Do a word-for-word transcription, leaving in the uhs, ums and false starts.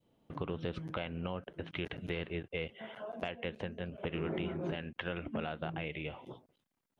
Cruises Connaught Street there is a pedestrian-friendly Central Plaza area.